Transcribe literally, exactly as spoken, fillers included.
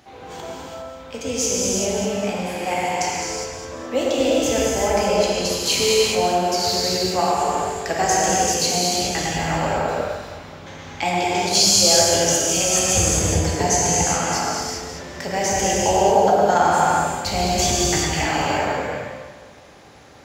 It is new and flat. Radiator voltage is two point three volt, capacity is twenty ampere hour, and each cell is testing the capacity out. Capacity all above twenty ampere hour.